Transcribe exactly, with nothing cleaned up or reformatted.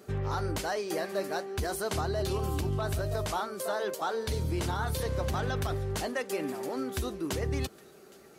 අන්දයි ඇඳගත් යස බලලුන් උපසක පන්සල් පල්ලි විනාශක බලපන් ඇඳගෙන උන් සුදු වෙදිල්